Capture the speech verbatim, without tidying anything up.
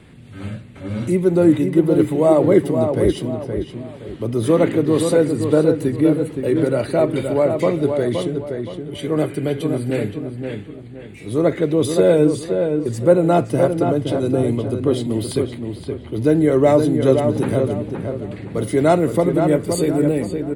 Even though you can give a refuah away from the patient, but the Zohar HaKadosh says it's better to give a beracha refuah in front of the patient. You don't have to mention his name. The Zohar HaKadosh says it's better not to have to mention the name of the person who's sick, because then you're arousing judgment in heaven. But if you're not in front of him, you have to say the name.